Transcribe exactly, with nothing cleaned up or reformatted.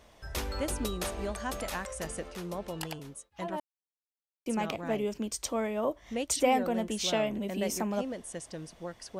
This means you'll have to access it through mobile means and do my get right. ready with me tutorial. Make Today sure I'm going to be sharing with you some of the payment systems works well.